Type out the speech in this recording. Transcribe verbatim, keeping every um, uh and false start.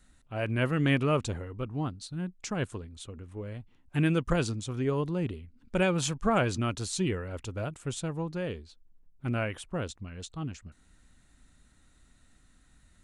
I had never made love to her but once, in a trifling sort of way, and in the presence of the old lady, but I was surprised not to see her after that for several days, and I expressed my astonishment.